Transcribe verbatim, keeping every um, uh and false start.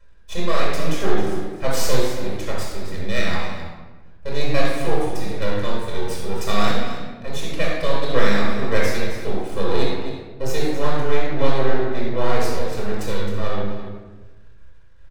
She might in truth have safely trusted him now, but he had forfeited her confidence for a time, and she kept on the ground progressing thoughtfully, as if wondering whether it would be wiser to return home.